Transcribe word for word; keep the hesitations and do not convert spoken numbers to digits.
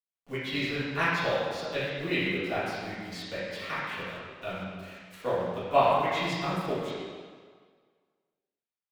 which is an atoll, and it really looks absolutely spectacular um, from above, which is unfortunate.